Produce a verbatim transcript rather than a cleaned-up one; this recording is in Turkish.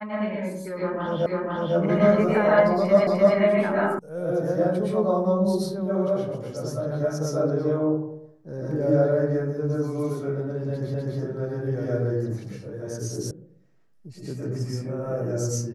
Evet, yani çok anlamsız yavaş konuşmuşlar. Sanki yani sadece o e, bir araya geldiğinde zor söylenebilen kelimeleri bir araya getirmişler. Yani sesi. İşte de biz diyorlar ya